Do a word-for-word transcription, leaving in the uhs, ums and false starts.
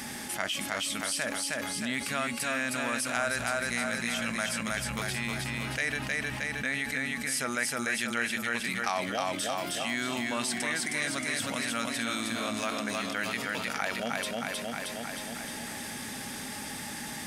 fashion, fashion, set, set. New content was added to the game, additional maximum difficulty. Data, data, data. Then you can, you can select a legendary difficulty. I want. You must clear the game at least once in order to unlock legendary difficulty. I want. I want.